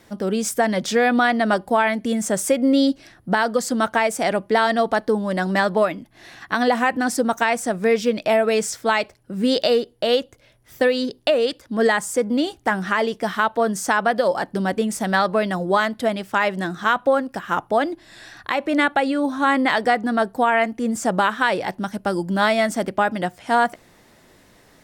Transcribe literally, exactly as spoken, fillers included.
Ang turista na German na mag-quarantine sa Sydney bago sumakay sa eroplano patungo ng Melbourne. Ang lahat ng sumakay sa Virgin Airways Flight V A eight thirty-eight mula Sydney tanghali kahapon Sabado at dumating sa Melbourne ng one twenty-five ng hapon kahapon ay pinapayuhan na agad na mag-quarantine sa bahay at makipag-ugnayan sa Department of Health